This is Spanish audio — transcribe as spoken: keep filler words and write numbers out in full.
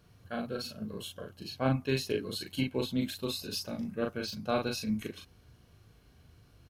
Cada uno de los participantes de los equipos mixtos están representados en